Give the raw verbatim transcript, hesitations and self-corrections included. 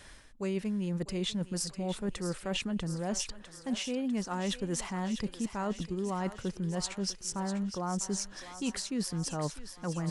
Waving the invitation of Missus Morpher to refreshment and rest, and shading his eyes with his hand to keep out the blue-eyed Clytemnestra's siren glances, he excused himself and went